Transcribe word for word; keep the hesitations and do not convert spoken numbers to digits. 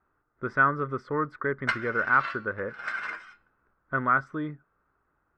the sounds of the sword scraping together after the hit, and lastly,